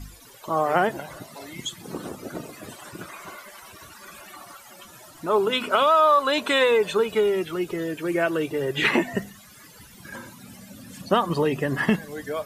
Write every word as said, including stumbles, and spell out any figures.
All right. No leak. Oh, leakage, leakage, leakage. We got leakage. Something's leaking. We got